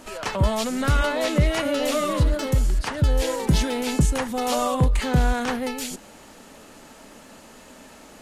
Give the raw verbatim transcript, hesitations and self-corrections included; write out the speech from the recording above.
On an island, drinks of all kinds.